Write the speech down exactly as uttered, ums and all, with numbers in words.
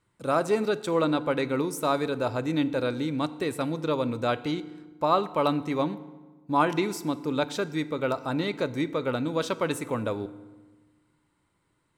ರಾಜೇಂದ್ರ ಚೋಳನ ಪಡೆಗಳು ಸಾವಿರದ ಹದಿನೆಂಟರಲ್ಲಿ ಮತ್ತೆ ಸಮುದ್ರವನ್ನು ದಾಟಿ ಪಾಲ್ ಪಳಂತಿವಂ, ಮಾಲ್ಡೀವ್ಸ್ ಮತ್ತು ಲಕ್ಷದ್ವೀಪಗಳ ಅನೇಕ ದ್ವೀಪಗಳನ್ನು ವಶಪಡಿಸಿಕೊಂಡವು.